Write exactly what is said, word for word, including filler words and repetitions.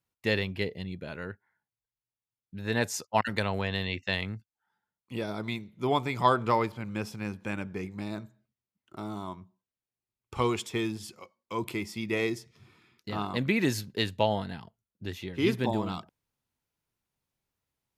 didn't get any better. The Nets aren't gonna win anything. Yeah, I mean, the one thing Harden's always been missing has been a big man. Um, post his O K C days. Yeah, um, Embiid is is balling out this year. He's, he's been doing out.